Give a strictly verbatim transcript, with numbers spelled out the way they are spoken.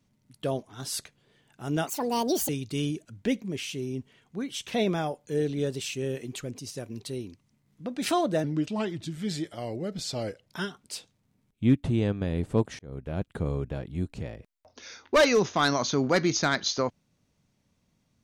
Don't ask. And that's from their new C D, Big Machine, which came out earlier this year in twenty seventeen. But before then, we'd like you to visit our website at u t m a folk show dot co dot u k, where you'll find lots of webby type stuff